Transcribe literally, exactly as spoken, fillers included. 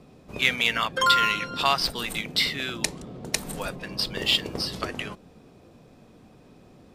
give me an opportunity to possibly do two weapons missions if I do.